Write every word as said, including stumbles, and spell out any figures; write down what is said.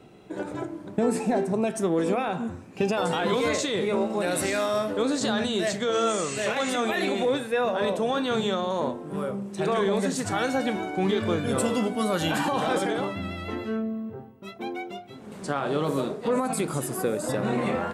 영수야 덧날지도 모르지만 괜찮아. 아 영수 씨. 이게 원본. 안녕하세요. 영수 씨 아니 네. 지금 네. 동원이 형이 빨리 이거 보여주세요. 아니 동원이 형이요. 뭐요? 이거 영수 씨 자는 사진 공개했거든요. 저도 못 본 사진. 아, 그래요? 자 여러분 꿀맛집 갔었어요 진짜.